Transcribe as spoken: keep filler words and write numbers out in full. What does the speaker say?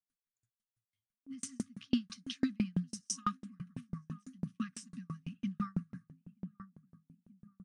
This is the key to Trivium's software performance and flexibility in hardware.